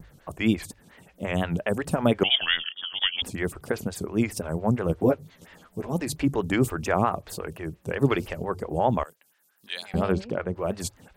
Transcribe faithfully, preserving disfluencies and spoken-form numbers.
out the east. And every time I go once a year for Christmas at least, and I wonder, like, what what do all these people do for jobs? Like, everybody can't work at Walmart. Yeah. You know, there's, I think, well, I just